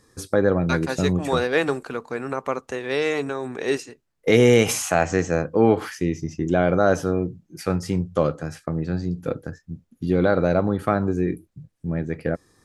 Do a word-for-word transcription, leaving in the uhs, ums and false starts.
Spider-Man me La que gustan hace como mucho. de Venom, que lo coge en una parte de Venom, ese. Esas, esas. Uf, sí, sí, sí. La verdad, eso son sintotas. Para mí son sintotas. Y yo, la verdad, era muy fan desde, como desde que era.